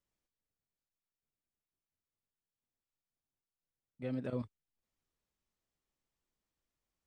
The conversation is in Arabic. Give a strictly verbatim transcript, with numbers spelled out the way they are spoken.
جامد قوي.